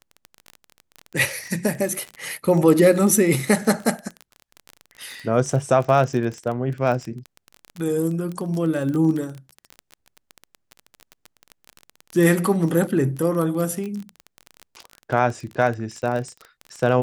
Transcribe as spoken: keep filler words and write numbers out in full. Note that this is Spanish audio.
Es que con vos ya no sé. No, esta está fácil, está muy fácil. Redondo como la luna. Es él como un reflector o algo así. Casi, casi, esta, es- esta era